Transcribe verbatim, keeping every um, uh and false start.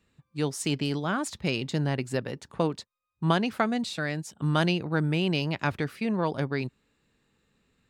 You'll see the last page in that exhibit, quote, money from insurance, money remaining after funeral arrangements.